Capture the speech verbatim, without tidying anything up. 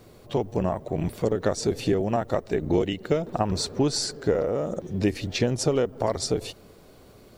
Tot până acum, fără ca să fie una categorică, am spus că deficiențele par să fie